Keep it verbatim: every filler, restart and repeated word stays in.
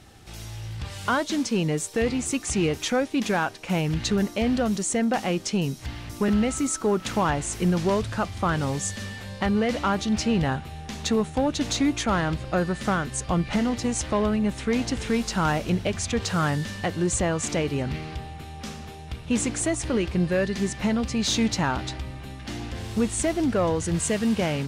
Argentina's thirty-six-year trophy drought came to an end on December eighteenth, when Messi scored twice in the World Cup finals, and led Argentina to a four to two triumph over France on penalties following a three to three tie in extra time at Lusail Stadium. He successfully converted his penalty shootout with seven goals in seven games.